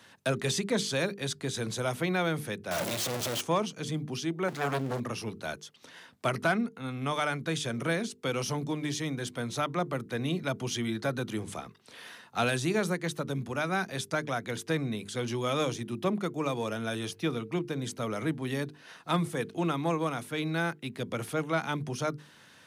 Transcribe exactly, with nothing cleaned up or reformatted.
El que sí que és cert és que sense la feina ben feta i sense esforç és impossible treure bons resultats. Per tant, no garanteixen res, però són condició indispensable per tenir la possibilitat de triomfar. A les lligues d'aquesta temporada està clar que els tècnics, els jugadors i tothom que col·labora en la gestió del Club Tenis Taula Ripollet han fet una molt bona feina i que per fer-la han posat